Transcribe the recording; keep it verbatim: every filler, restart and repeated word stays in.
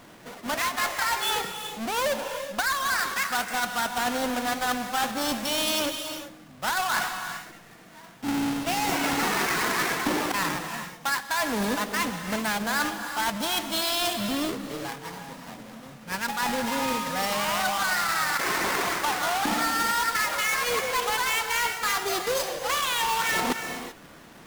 menanam padi di bawah. Apakah petani menanam padi di bawah? Nah, Pak Tani, Pak Tani menanam padi di di menanam padi di lewat. Pak Tani menanam padi di lewat.